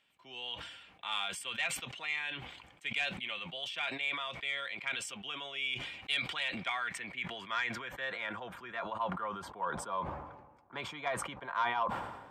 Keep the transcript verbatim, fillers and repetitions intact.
Cool. Uh, so that's the plan, to get, you know, the Bullshot name out there and kind of subliminally implant darts in people's minds with it, and hopefully that will help grow the sport. So make sure you guys keep an eye out